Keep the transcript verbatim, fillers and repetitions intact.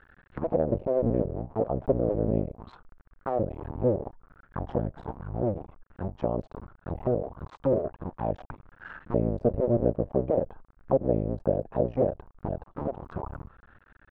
How can I be hearing you how unfamiliar names? Alley and Hill, and Jackson and Lee, and Johnston and Hill, and Stewart and Ashby, names that he would never forget, but names that, as yet, meant little to him.